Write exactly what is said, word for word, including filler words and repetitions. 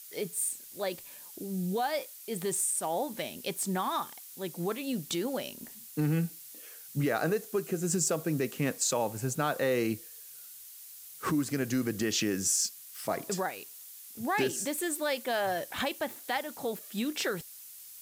it's like, what is this solving? It's not. Like, what are you doing? Mm-hmm. Yeah, and it's because this is something they can't solve. This is not a who's going to do the dishes fight. Right. Right. This, this is like a hypothetical future.